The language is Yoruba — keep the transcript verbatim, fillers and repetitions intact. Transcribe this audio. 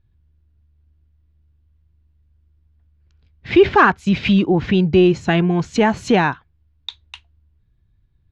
FIFA ti fi òfin de Simon Sciascia.